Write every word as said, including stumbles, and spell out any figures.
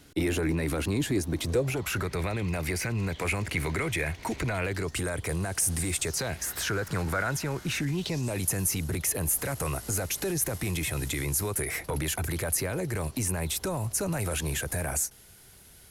Jeżeli najważniejsze jest być dobrze przygotowanym na wiosenne porządki w ogrodzie, kup na Allegro pilarkę Nax dwieście C z trzyletnią gwarancją i silnikiem na licencji Briggs and Stratton za czterysta pięćdziesiąt dziewięć złotych. Pobierz aplikację Allegro i znajdź to, co najważniejsze teraz.